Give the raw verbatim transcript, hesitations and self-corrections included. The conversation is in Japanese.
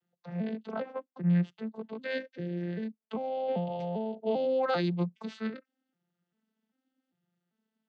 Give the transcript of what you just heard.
えっと、ライブバックニュースということで、えっと、ライブックス